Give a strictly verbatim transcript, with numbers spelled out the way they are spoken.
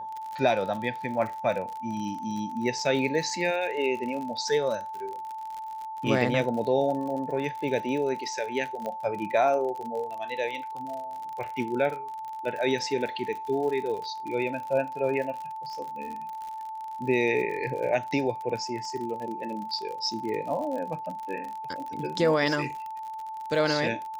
Claro, también fuimos al Faro. Y, y, y esa iglesia eh, tenía un museo dentro. Y bueno. tenía como todo un, un rollo explicativo de que se había como fabricado como de una manera bien como particular. Había sido la arquitectura y todo eso. Y obviamente adentro había otras cosas de, de antiguas, por así decirlo, en el, en el museo. Así que, no, es bastante... bastante Qué bueno. Sí. Pero bueno, sí.